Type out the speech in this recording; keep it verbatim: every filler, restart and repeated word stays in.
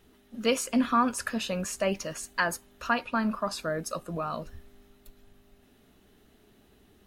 This enhanced Cushing's status as "pipeline crossroads of the world".